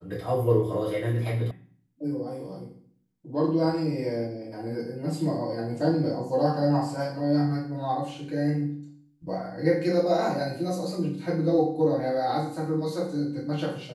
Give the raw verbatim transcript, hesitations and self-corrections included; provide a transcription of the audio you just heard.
بتهفور وخلاص، يعني الناس بتحب. ايوه ايوه ايوه. وبرضه يعني آه، يعني الناس ما يعني فاهم مقفراها كلام على الساحل رايح هناك ما اعرفش كام. بقى- غير كده بقى يعني في ناس اصلا مش بتحب جو الكوره، يعني عايزه تسافر مصر تتمشى في الشارع.